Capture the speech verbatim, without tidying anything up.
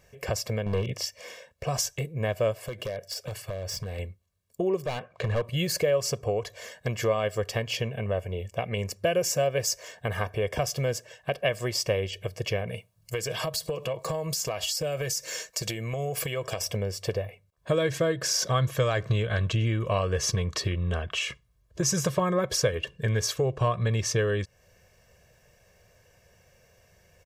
customer needs. Plus, it never forgets a first name. All of that can help you scale support and drive retention and revenue. That means better service and happier customers at every stage of the journey. Visit HubSpot.com slash service to do more for your customers today. Hello folks, I'm Phil Agnew and you are listening to Nudge. This is the final episode in this four-part mini-series